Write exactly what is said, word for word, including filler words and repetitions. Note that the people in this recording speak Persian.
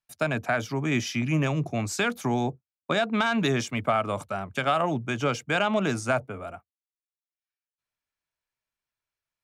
رفتن تجربه شیرین اون کنسرت رو باید من بهش میپرداختم که قرار بود به جاش برم و لذت ببرم.